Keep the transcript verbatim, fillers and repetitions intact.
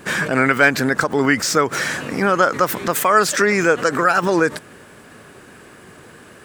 and an event in a couple of weeks. So, you know, the the, the forestry, the, the gravel, it